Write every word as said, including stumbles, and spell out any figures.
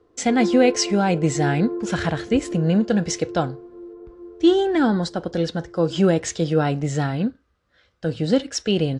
σε ένα γιου εξ γιου άι design που θα χαραχτεί στη μνήμη των επισκεπτών. Τι είναι όμως το αποτελεσματικό γιου εξ και γιου άι design? Το User Experience